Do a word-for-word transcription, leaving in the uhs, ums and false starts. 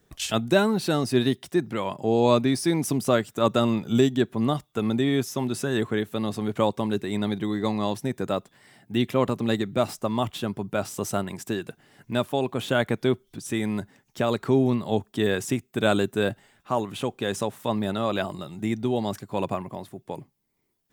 Ja, den känns ju riktigt bra. Och det är ju synd som sagt att den ligger på natten. Men det är ju som du säger, sheriffen, och som vi pratade om lite innan vi drog igång avsnittet, att det är klart att de lägger bästa matchen på bästa sändningstid. När folk har käkat upp sin kalkon och eh, sitter där lite halvtjocka i soffan med en öl i handen. Det är då man ska kolla på amerikansk fotboll.